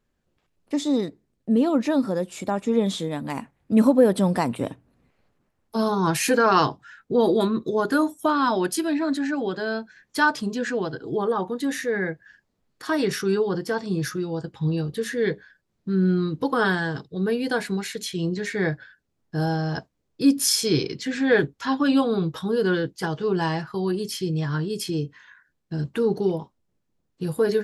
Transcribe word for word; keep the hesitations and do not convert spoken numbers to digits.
就是没有任何的渠道去认识人。哎，你会不会有这种感觉？哦，是的，我我们我的话，我基本上就是我的家庭，就是我的我老公，就是他也属于我的家庭，也属于我的朋友，就是嗯，不管我们遇到什么事情，就是呃一起，就是他会用朋友的角度来和我一起聊，一起呃度过。